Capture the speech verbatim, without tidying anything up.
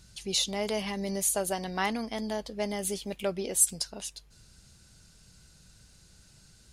wie schnell der Herr Minister seine Meinung ändert, wenn er sich mit Lobbyisten trifft.